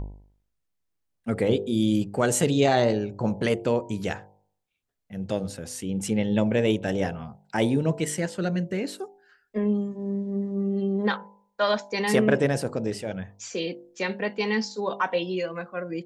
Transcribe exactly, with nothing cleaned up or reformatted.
Ok, ¿y cuál sería el completo y ya? Entonces, sin, sin el nombre de italiano. ¿Hay uno que sea solamente eso? Mm, no, todos Siempre tienen, tiene sus condiciones. sí, siempre tienen su apellido, mejor dicho.